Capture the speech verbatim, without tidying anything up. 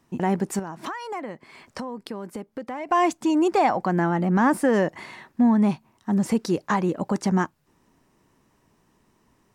ライブツアーファイナル東京ゼップダイバーシティにて行われます。もうね、あの席ありお子ちゃま